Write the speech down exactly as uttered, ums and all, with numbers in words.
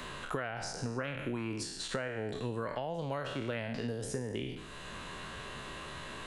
Grass and rank weeds straggled over all the marshy land in the vicinity.